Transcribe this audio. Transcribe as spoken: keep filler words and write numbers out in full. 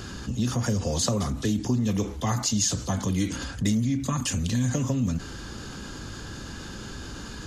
以及係何秀蘭被判入獄八至十八個月，年逾八旬嘅香港民